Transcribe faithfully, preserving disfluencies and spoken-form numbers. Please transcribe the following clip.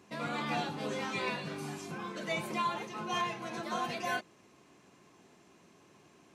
But they started to fight when the money got